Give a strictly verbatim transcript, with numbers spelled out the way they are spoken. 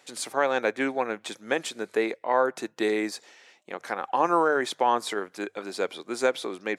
In Safariland, I do want to just mention that they are today's, you know, kind of honorary sponsor of, the, of this episode. This episode was made